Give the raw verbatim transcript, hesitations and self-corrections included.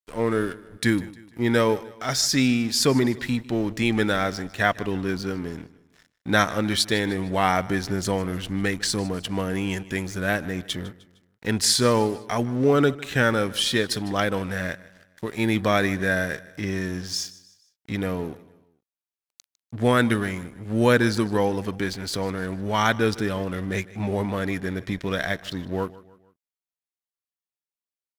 owner do? You know, I see so many people demonizing capitalism and not understanding why business owners make so much money and things of that nature. And so I want to kind of shed some light on that for anybody that is, you know, wondering what is the role of a business owner and why does the owner make more money than the people that actually work